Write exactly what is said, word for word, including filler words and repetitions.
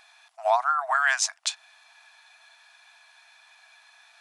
Water, where is it?